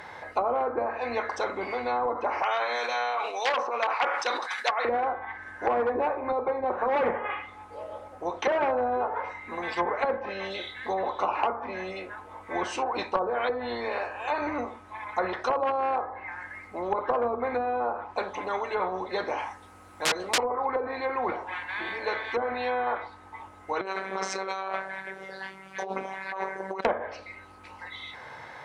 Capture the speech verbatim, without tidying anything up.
أراد أن يقترب منها وتحايل ووصل حتى مخدعها وهي نائمة بين خويها. وكان من جرأتي ووقاحتي وسوء طلعي أن أيقظها وطلب منها أن تناوله يدها. يعني المرة الأولى الليلة الأولى، الليلة الثانية ولا المسألة